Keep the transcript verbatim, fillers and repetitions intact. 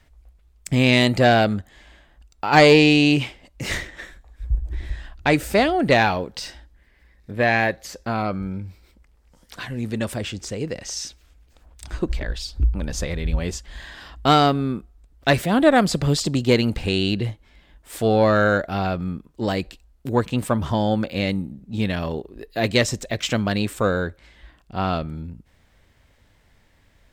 And um, I I found out that um, I don't even know if I should say this. Who cares? I'm going to say it anyways. Um, I found out I'm supposed to be getting paid for um, like working from home, and you know, I guess it's extra money for um,